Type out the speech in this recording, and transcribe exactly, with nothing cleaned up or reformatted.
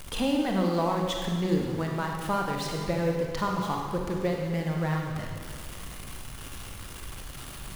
came in a large canoe when my fathers had buried the tomahawk with the red men around them.